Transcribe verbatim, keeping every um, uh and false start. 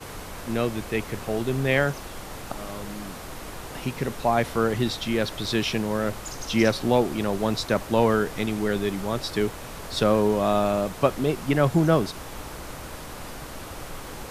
know that they could hold him there. Um, he could apply for his G S position or a G S low, you know, one step lower anywhere that he wants to. So, uh, but, may, you know, who knows?